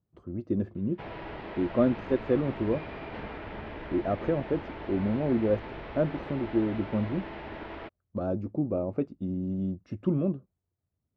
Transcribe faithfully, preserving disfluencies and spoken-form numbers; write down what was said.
entre huit et neuf minutes, et quand même très très long, tu vois. Et après, en fait, au moment où il reste un pour cent de, de points de vie, bah du coup, bah en fait, il tue tout le monde.